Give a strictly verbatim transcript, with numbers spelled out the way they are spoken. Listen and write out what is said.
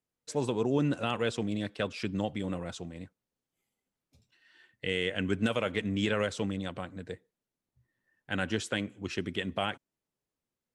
wrestlers that were on that WrestleMania card should not be on a WrestleMania. Uh, and would never have gotten near a WrestleMania back in the day. And I just think we should be getting back